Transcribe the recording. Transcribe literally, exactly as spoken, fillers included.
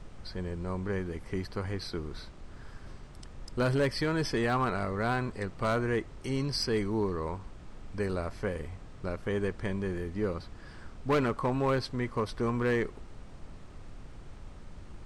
en el nombre de Cristo Jesús. Las lecciones se llaman Abraham, el padre inseguro de la fe. La fe depende de Dios. Bueno, como es mi costumbre,